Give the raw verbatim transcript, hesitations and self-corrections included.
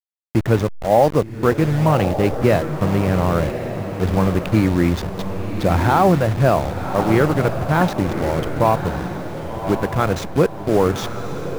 because of all the friggin' money they get from the N R A is one of the key reasons. So how in the hell are we ever going to pass these laws properly with the kind of split force